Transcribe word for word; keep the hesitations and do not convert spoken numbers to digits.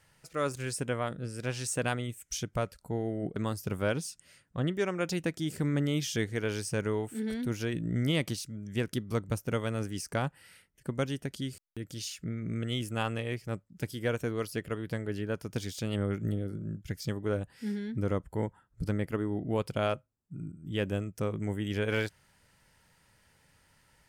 Sprawa z, z reżyserami w przypadku Monsterverse. Oni biorą raczej takich mniejszych reżyserów, mhm. którzy nie jakieś wielkie blockbusterowe nazwiska, tylko bardziej takich jakichś mniej znanych, no taki Gareth Edwards jak robił ten Godzilla, to też jeszcze nie miał, nie miał praktycznie w ogóle mhm. dorobku. Potem jak robił Łotra jeden, to mówili, że